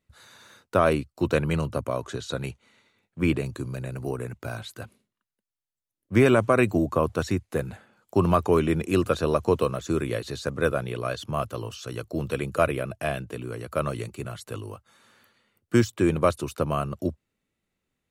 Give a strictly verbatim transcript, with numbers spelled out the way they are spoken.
Tai, kuten minun tapauksessani, viidenkymmenen vuoden päästä. Vielä pari kuukautta sitten, kun makoilin iltasella kotona syrjäisessä britannialaismaatalossa ja kuuntelin karjan ääntelyä ja kanojen kinastelua, pystyin vastustamaan up